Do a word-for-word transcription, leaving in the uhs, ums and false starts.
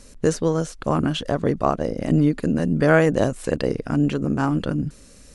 This will astonish everybody, and you can then bury their city under the mountain.